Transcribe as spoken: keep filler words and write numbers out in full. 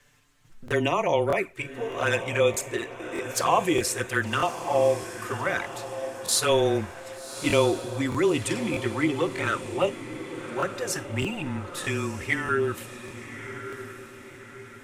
they're not all right, people. Uh, you know, it's it's obvious that they're not all correct. So, you know, we really do need to relook at what what does it mean to hear